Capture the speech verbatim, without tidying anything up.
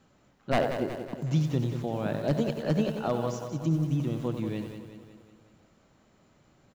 Like D twenty-four, right? I think I think I was eating D twenty-four durian.